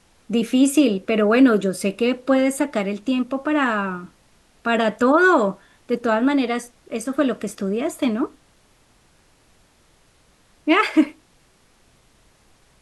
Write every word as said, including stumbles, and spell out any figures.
Difícil, pero bueno, yo sé que puedes sacar el tiempo para, para todo. De todas maneras, eso fue lo que estudiaste, ¿no?